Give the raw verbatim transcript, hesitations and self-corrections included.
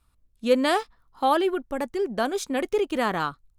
என்ன, ஹாலிவுட் படத்தில் தனுஷ் நடித்திருக்கிறாரா?